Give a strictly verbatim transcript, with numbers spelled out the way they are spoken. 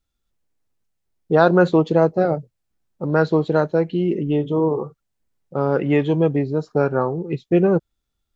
यार मैं सोच रहा था मैं सोच रहा था कि ये जो अ, ये जो मैं बिजनेस कर रहा हूँ इस पे ना